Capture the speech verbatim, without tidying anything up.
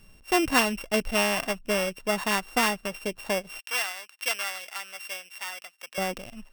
Sometimes a pair of birds will have five or six hosts drilled, generally on the same side of the building.